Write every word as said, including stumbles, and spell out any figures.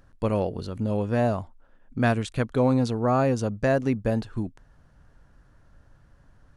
But all was of no avail. Matters kept going as awry as a badly bent hoop.